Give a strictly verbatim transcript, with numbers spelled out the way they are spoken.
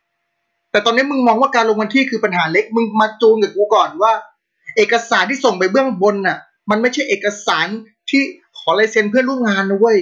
แต่ตอนนี้มึงมองว่าการลงวันที่คือปัญหาเล็กมึงมาจูนกับกูก่อนว่าเอกสารที่ส่งไปเบื้องบนน่ะมันไม่ใช่เอกสารที่ขอลายเซ็นเพื่อนร่วมงานนะเว้ย